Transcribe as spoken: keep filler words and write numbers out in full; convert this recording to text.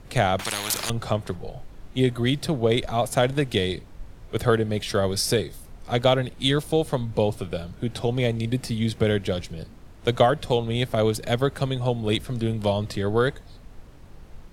cab, but I was uncomfortable. He agreed to wait outside of the gate with her to make sure I was safe. I got an earful from both of them, who told me I needed to use better judgment. The guard told me if I was ever coming home late from doing volunteer work,